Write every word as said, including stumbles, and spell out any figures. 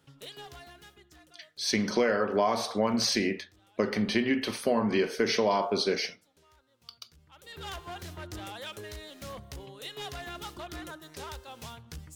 Sinclair lost one seat, but continued to form the official opposition.